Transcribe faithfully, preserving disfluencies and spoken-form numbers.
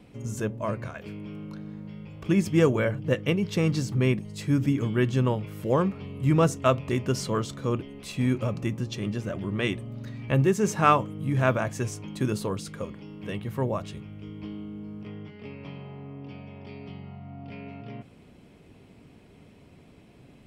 zip archive. Please be aware that any changes made to the original form, you must update the source code to update the changes that were made. And this is how you have access to the source code. Thank you for watching.